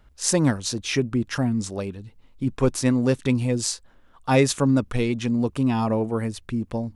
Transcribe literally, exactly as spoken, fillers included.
Singers, it should be translated. He puts in, lifting his eyes from the page and looking out over his people.